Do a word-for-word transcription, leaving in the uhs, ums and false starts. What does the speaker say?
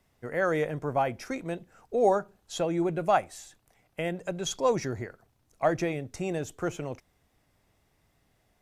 your area and provide treatment or sell you a device. And a disclosure here, R J and Tina's personal